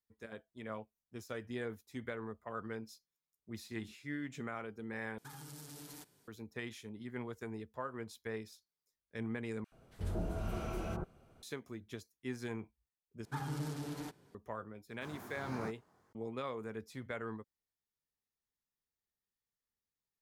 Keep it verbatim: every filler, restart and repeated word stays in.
that, you know, this idea of two bedroom apartments, we see a huge amount of demand presentation, even within the apartment space. And many of them simply just isn't the apartments. And any family will know that a two bedroom